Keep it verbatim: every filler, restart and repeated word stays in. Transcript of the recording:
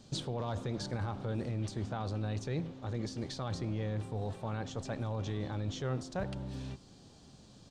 For what I think is going to happen in two thousand eighteen. I think it's an exciting year for financial technology and insurance tech.